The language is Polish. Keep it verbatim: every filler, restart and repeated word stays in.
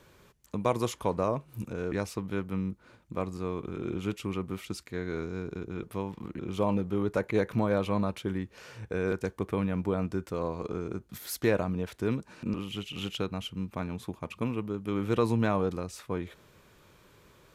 No bardzo szkoda. Ja sobie bym bardzo życzył, żeby wszystkie żony były takie jak moja żona, czyli jak popełniam błędy, to wspiera mnie w tym. Życzę naszym paniom słuchaczkom, żeby były wyrozumiałe dla swoich